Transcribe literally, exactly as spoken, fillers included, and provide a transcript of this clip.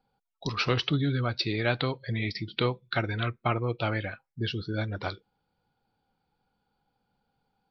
Cursó estudios de bachillerato en el Instituto Cardenal Pardo Tavera de su ciudad natal.